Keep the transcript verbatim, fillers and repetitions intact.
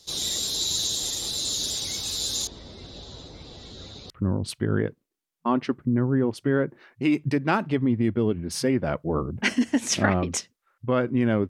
Entrepreneurial spirit. Entrepreneurial spirit. He did not give me the ability to say that word. That's right. Um, but, you know,